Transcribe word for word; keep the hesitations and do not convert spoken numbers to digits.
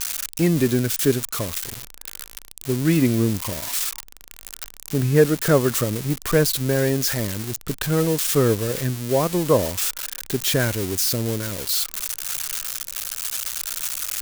ended in a fit of coughing, the reading-room cough. When he had recovered from it, he pressed Marian's hand with paternal fervor and waddled off to chatter with someone else.